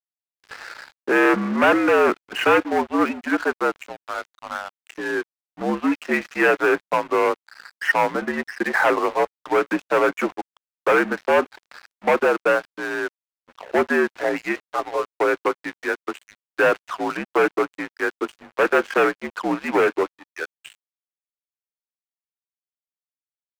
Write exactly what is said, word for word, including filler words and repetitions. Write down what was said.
من شاید موضوع رو اینجوری خدمتتون عرض کنم که موضوع کیفیت استاندارد شامل یک سری حلقه ها باید بهش توجه کنیم. برای مثال ما در بحث خود تهیه مواد باید با کیفیت باشیم، در تولید باید با کیفیت باشیم و در شبکه توزیع باید با کیفیت باشیم.